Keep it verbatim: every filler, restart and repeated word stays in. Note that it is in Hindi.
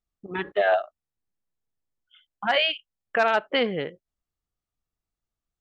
बट भाई कराते हैं।